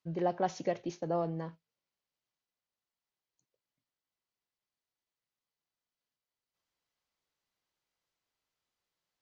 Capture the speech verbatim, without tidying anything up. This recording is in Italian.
della classica artista donna.